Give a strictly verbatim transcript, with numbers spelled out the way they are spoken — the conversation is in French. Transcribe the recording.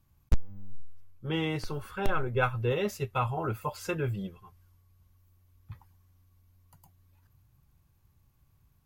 Mais son frère le gardait, ses parents le forçaient de vivre.